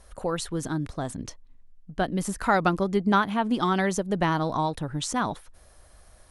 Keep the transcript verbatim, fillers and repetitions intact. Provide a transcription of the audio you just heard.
course, was unpleasant. But Missus Carbuncle did not have the honors of the battle all to herself.